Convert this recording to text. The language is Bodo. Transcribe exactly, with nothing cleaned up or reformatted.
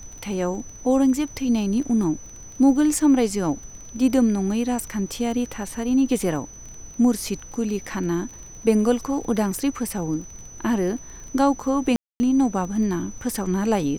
जोबथायाव औरंगजेब थैनायनि उनाव मुगल साम्रायजोआव दिदोम नङै राजखान्थियारि थासारिनि गेजेराव, मुर्शिद कुली खानआ बेंगलखौ उदांस्री फोसावो आरो गावखौ बेंगलनि नवाब होनना फोसावना लायो।